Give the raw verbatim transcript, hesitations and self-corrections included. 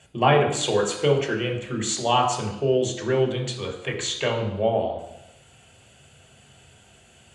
Light of sorts filtered in through slots and holes drilled into the thick stone wall.